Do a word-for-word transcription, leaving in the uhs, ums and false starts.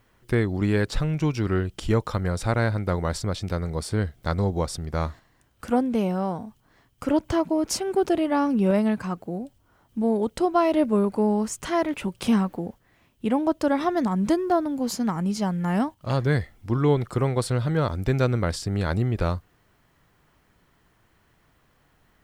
그때 우리의 창조주를 기억하며 살아야 한다고 말씀하신다는 것을 나누어 보았습니다. 그런데요. 그렇다고 친구들이랑 여행을 가고 뭐 오토바이를 몰고 스타일을 좋게 하고 이런 것들을 하면 안 된다는 것은 아니지 않나요? 아, 네. 물론 그런 것을 하면 안 된다는 말씀이 아닙니다.